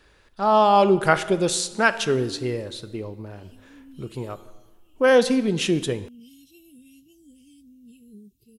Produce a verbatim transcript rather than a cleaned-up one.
"Ah, Lukashka the Snatcher is here," said the old man, looking up. "Where's he been shooting?"